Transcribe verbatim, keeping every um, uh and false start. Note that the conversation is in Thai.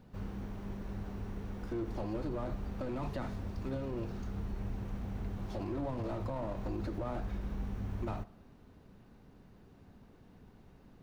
คือผมรู้สึกว่าเออนอกจากเรื่องผมร่วงแล้วก็ผมรู้สึกว่าแบบ